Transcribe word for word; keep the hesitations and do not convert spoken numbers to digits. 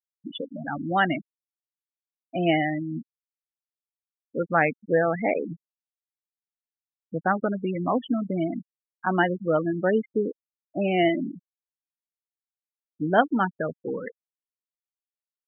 You should have been. I won it. And was like, well, hey, if I'm going to be emotional, then I might as well embrace it and love myself for it.